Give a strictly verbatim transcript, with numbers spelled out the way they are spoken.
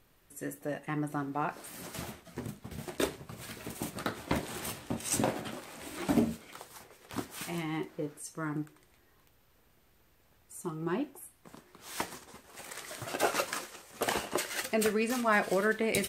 This is the Amazon box. And it's from Song Mics. And the reason why I ordered it is